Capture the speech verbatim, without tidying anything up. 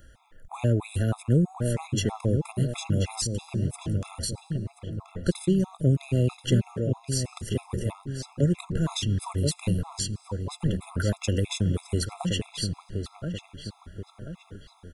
where we have no friendship or connection of self-confidence, but feel only a general sympathy or a compassion for his pains, and a congratulation with his pleasures.